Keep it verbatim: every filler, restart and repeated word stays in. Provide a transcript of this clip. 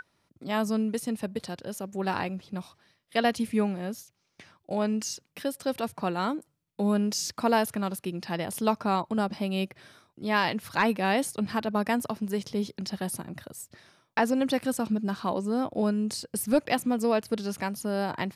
ja, so ein bisschen verbittert ist, obwohl er eigentlich noch relativ jung ist. Und Chris trifft auf Koller und Koller ist genau das Gegenteil. Er ist locker, unabhängig, ja, ein Freigeist und hat aber ganz offensichtlich Interesse an Chris. Also nimmt er Chris auch mit nach Hause und es wirkt erstmal so, als würde das Ganze ein